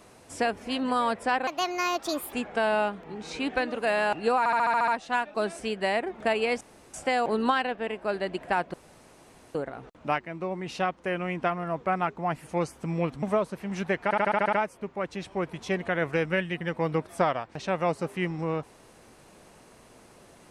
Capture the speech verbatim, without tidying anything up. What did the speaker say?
Să fim o țară cinstită și pentru că eu așa consider că este un mare pericol de dictatură. Dacă în două mii șapte noi intram în Europeană, acum ar fi fost mult. Nu vreau să fim judecați după acești politicieni care vremelnic ne conduc țara. Așa vreau să fim